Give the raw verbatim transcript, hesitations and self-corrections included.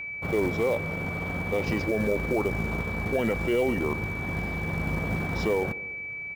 those up. That's just one more point of, point of failure. So